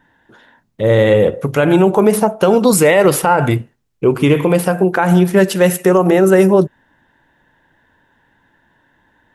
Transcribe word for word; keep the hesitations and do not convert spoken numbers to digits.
É, pra mim não começar tão do zero, sabe? Eu queria começar com um carrinho que já tivesse pelo menos aí rodando